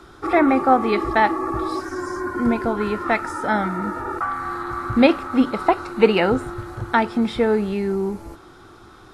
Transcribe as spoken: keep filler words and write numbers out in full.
After I make all the effects, make all the effects, um, make the effect videos, I can show you